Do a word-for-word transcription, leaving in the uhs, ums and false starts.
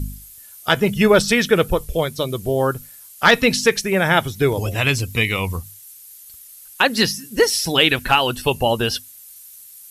I think U S C is going to put points on the board. I think sixty and a half is doable. Boy, that is a big over. I'm just, this slate of college football this